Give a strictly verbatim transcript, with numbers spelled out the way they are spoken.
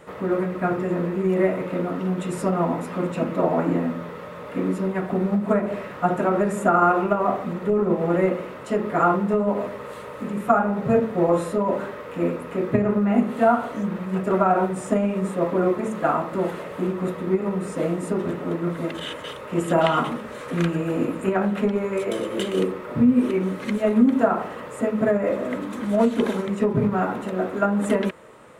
Quello che mi capita di dire è che no, non ci sono scorciatoie, che bisogna comunque attraversarlo, il dolore, cercando di fare un percorso che, che permetta di trovare un senso a quello che è stato e di costruire un senso per quello che, che sarà. E, e anche e qui e mi aiuta sempre molto, come dicevo prima, cioè l'anzianità.